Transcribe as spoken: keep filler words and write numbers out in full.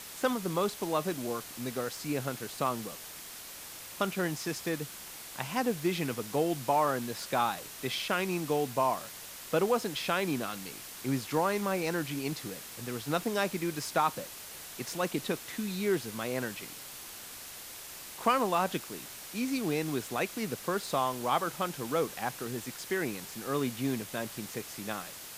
some of the most beloved work in the Garcia Hunter songbook. Hunter insisted, "I had a vision of a gold bar in the sky, this shining gold bar, but it wasn't shining on me. It was drawing my energy into it, and there was nothing I could do to stop it. It's like it took two years of my energy." Chronologically, Easy Wind was likely the first song Robert Hunter wrote after his experience in early June of nineteen sixty-nine.